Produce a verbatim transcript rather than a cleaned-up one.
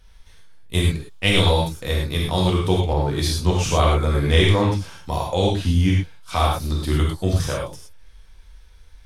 In Engeland en in andere toplanden is het nog zwaarder dan in Nederland. Maar ook hier gaat het natuurlijk om geld.